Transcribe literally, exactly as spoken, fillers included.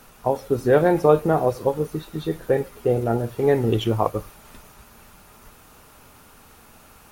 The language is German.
Als Friseurin sollte man aus offensichtlichen Gründen keine langen Fingernägel haben.